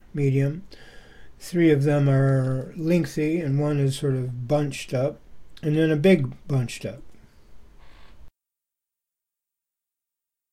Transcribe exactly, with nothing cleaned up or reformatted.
medium. Three of them are lengthy, and one is sort of bunched up, and then a big bunched up.